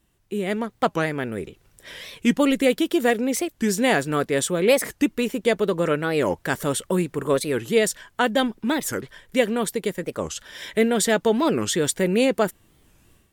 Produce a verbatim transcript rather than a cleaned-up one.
Η Έμα Παπαεμμανουήλ. Η πολιτιακή κυβέρνηση της Νέας Νότιας Ουαλίας χτυπήθηκε από τον κορονοϊό, καθώς ο Υπουργός Γεωργίας Άνταμ Μάρσελ διαγνώστηκε θετικός, ενώ σε απομόνωση ως στενή επαφή